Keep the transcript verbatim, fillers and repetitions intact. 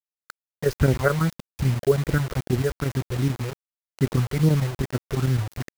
Estas ramas se encuentran recubiertas de pelillos que continuamente capturan insectos.